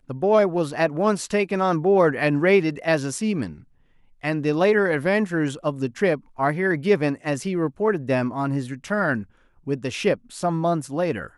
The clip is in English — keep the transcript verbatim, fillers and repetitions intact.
The boy was at once taken on board and rated as a seaman, and the later adventures of the trip are here given as he reported them on his return with the ship some months later.